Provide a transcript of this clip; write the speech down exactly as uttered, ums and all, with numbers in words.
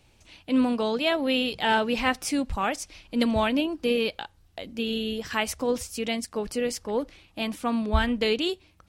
In Mongolia, we uh, we have two parts. In the morning, the uh, the high school students go to the school, and from one thirty